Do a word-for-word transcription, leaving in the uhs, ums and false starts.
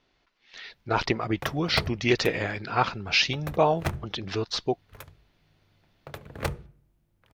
Nach dem Abitur studierte er in Aachen Maschinenbau und in Würzburg